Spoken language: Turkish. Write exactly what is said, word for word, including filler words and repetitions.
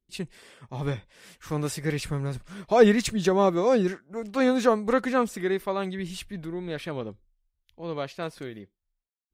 için. Abi şu anda sigara içmem lazım. Hayır içmeyeceğim abi. Hayır dayanacağım, bırakacağım sigarayı falan gibi hiçbir durum yaşamadım. Onu baştan söyleyeyim.